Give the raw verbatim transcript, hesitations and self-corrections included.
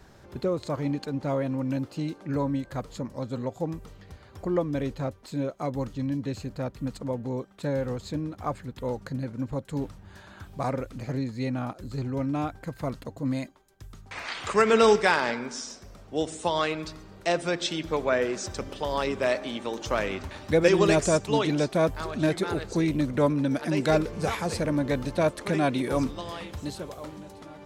بتوسخين تنتاوين وننتي لومي كابسم أزلخم كلهم مريتات أبورجينين ديسيتات متصبابو تيروسن أفلتو كنهب نفتو بار دحري زينا زهلونا كفالتوكمي. Criminal gangs will find ever cheaper ways to ply their evil trade. They will exploit ناتي أكوي نقدم نمعنقال زحاسر مقدتات كناديهم.